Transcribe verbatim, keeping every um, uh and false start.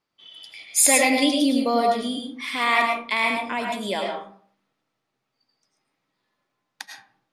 Suddenly Kimberly had an idea.